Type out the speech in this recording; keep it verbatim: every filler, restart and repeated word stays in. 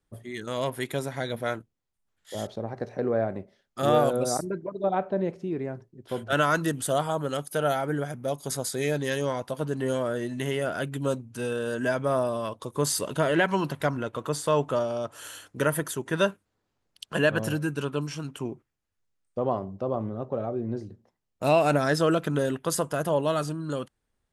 في اه في كذا حاجة فعلا. فبصراحة كانت حلوة يعني. اه بس وعندك برضه ألعاب تانية كتير يعني، اتفضل. انا عندي بصراحة من اكتر الالعاب اللي بحبها قصصيا يعني، واعتقد ان هي ان هي اجمد آه، لعبة كقصة، كلعبة متكاملة كقصة وكجرافيكس وكده، لعبة اه، Red Dead Redemption اتنين. طبعا طبعا من أقوى الألعاب اللي نزلت. اه انا عايز اقول لك ان القصة بتاعتها والله العظيم لو